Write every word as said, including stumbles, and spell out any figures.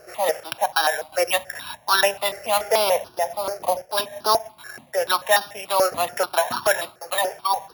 se utiliza para los medios con la intención de, de hacer un compuesto de lo que ha sido nuestro trabajo en el Congreso